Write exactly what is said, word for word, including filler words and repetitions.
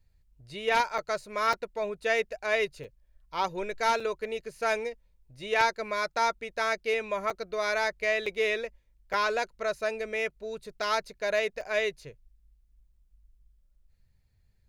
जिया अकस्मात पहुँचैत अछि आ हुनका लोकनिक सङ्ग जियाक माता पिताकेँ महक द्वारा कयल गेल कालक प्रसङ्गमे पूछताछ करैत अछि।